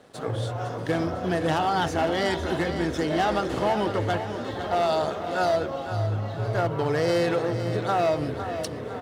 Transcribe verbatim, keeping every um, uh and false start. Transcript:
Que me dejaban a saber, que me enseñaban cómo tocar uh, uh, uh, bolero, um,